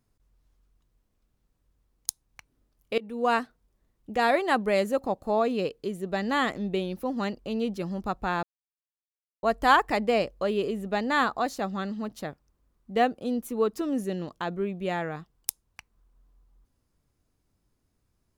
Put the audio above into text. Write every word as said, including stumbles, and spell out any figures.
Eduwa, gari na borɔdze kɔkɔɔ yɛ edziban a mbenyimfo hɔn enyi gye ho papaapa. Wɔtaa ka dɛ ɔyɛ edziban a ɔhyɛ hɔn ho kyɛr, dɛm ntsi wotum dzi no aber biara.